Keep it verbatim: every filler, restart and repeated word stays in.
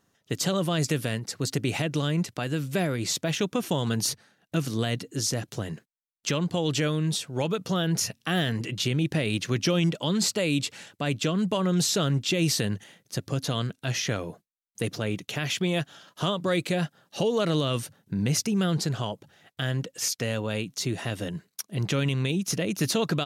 The televised event was to be headlined by the very special performance of Led Zeppelin. John Paul Jones, Robert Plant, and Jimmy Page were joined on stage by John Bonham's son Jason to put on a show. They played Kashmir, Heartbreaker, Whole Lotta Love, Misty Mountain Hop, and Stairway to Heaven. And joining me today to talk about